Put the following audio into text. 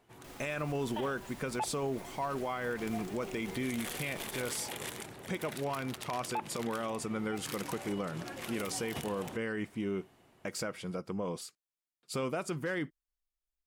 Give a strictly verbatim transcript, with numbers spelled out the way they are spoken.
animals work because they're so hardwired in what they do. You can't just pick up one, toss it somewhere else, and then they're just going to quickly learn, you know, save for very few exceptions at the most. So that's a very